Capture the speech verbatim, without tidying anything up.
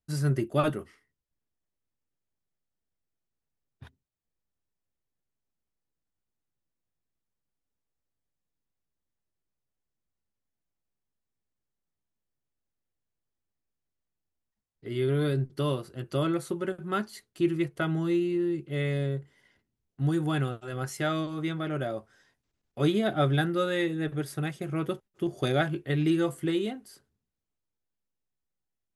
sesenta y cuatro. Eh, Yo creo que en todos, en todos los Super Smash, Kirby está muy, eh, muy bueno, demasiado bien valorado. Oye, hablando de, de personajes rotos, ¿tú juegas el League of Legends?